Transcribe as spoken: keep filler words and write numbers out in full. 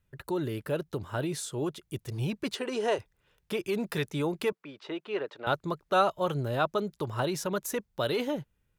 को लेकर तुम्हारी सोच इतनी पिछड़ी है कि इन कृतियों के पीछे की रचनात्मकता और नयापन तुम्हारी समझ से परे हैं।